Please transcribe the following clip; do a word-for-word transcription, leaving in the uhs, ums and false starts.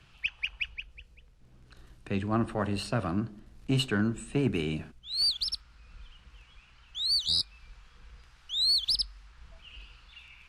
Page one forty-seven, Eastern Phoebe.